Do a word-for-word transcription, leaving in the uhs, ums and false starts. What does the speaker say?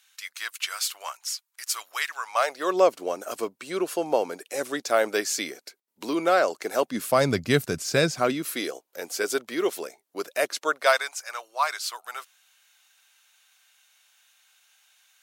Do you give just once? It's a way to remind your loved one of a beautiful moment every time they see it. Blue Nile can help you find the gift that says how you feel and says it beautifully, with expert guidance and a wide assortment of